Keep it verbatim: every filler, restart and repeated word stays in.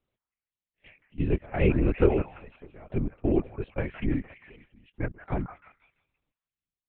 Diese geeignete und bewohnt ist bei vielen nicht mehr bekannt.